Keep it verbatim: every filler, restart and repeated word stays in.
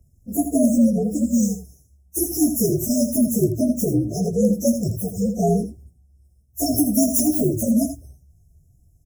Các cơ duyên muốn thiên hạ, trước khi triển khai công trình công trình đã được lên kế hoạch cho tháng tới. Trong công viên chính phủ cho biết,